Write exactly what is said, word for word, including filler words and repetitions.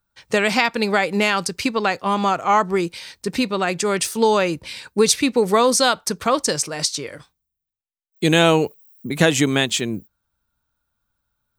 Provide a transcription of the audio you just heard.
that are happening right now to people like Ahmaud Arbery, to people like George Floyd, which people rose up to protest last year. You know, because you mentioned